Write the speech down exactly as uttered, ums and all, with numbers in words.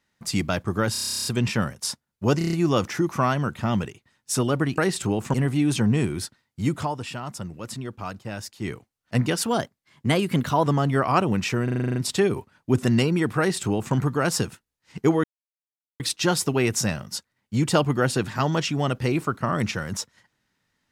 To you by Progressive Insurance. Whether you love true crime or comedy, Celebrity Price Tool for interviews or news, you call the shots on what's in your podcast queue. And guess what? Now you can call them on your auto insurance too with the Name Your Price tool from Progressive. It works just the way it sounds. You tell Progressive how much you want to pay for car insurance,